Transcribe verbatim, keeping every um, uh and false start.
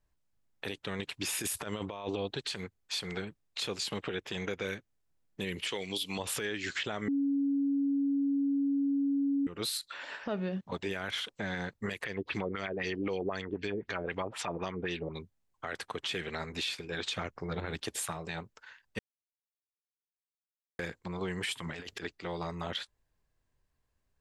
elektronik bir sisteme bağlı olduğu için şimdi çalışma pratiğinde de ne bileyim çoğumuz masaya yüklenmiyoruz. Tabii. O diğer e, mekanik manuel elle olan gibi galiba sağlam değil onun. Artık o çeviren dişlileri, çarkları hareketi sağlayan. E, bunu duymuştum elektrikli olanlar